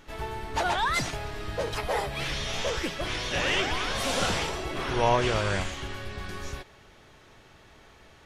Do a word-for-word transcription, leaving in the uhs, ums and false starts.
와, 야야야.